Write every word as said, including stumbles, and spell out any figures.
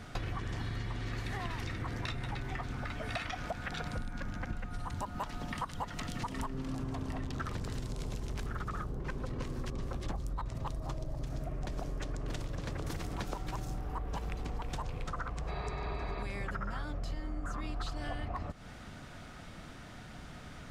Where the mountains reach like